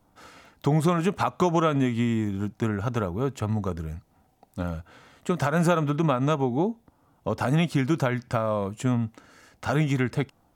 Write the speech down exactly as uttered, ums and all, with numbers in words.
동선을 좀 바꿔보라는 얘기들 하더라고요. 전문가들은. 네. 좀 다른 사람들도 만나보고 어, 다니는 길도 다 좀 다른 길을 택